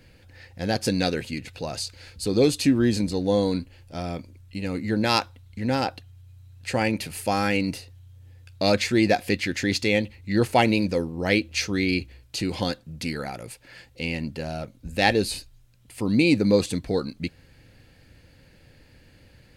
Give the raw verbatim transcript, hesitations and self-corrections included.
And that's another huge plus. So those two reasons alone, uh, you know, you're not you're not trying to find a tree that fits your tree stand. You're finding the right tree to hunt deer out of. And uh, that is, for me, the most important.